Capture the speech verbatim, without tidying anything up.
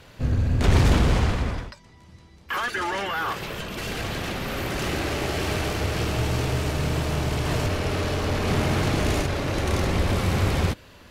Time to roll out.